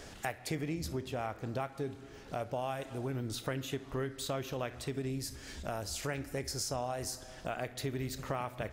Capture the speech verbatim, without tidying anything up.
activities which are conducted uh, by the Women's Friendship Group, social activities, uh, strength exercise uh, activities, craft activities.